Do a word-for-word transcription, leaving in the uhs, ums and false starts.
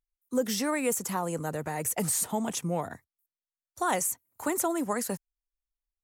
luxurious Italian leather bags, and so much more. Plus, Quince only works with